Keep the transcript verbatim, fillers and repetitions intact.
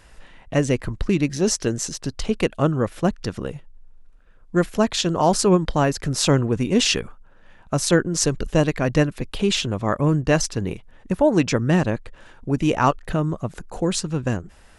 as a complete existence is to take it unreflectively. Reflection also implies concern with the issue, a certain sympathetic identification of our own destiny, if only dramatic, with the outcome of the course of events.